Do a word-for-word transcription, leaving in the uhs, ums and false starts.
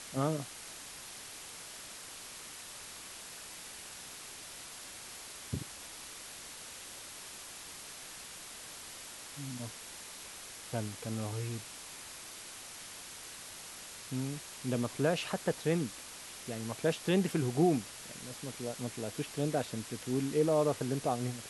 آه. إمم. كان كان رهيب. إمم. ده ما طلعش حتى trend، يعني ما طلعش trend في الهجوم، يعني الناس ما طلع ما طلعتوش trend عشان ت تقول إيه القرف اللي أنتم عاملينه ده.